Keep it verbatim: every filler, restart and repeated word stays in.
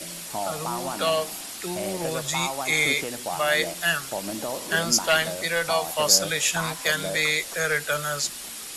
root of two rho g A by m, hence time period of oscillation can be written as